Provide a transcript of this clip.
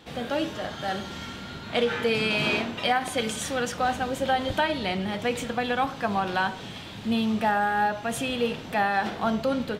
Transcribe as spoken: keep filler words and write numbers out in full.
toitlejatel, eriti jah, sellises suures kohas nagu seda on ju Tallinn, et võiks seda palju rohkem olla ning basiilik on tuntud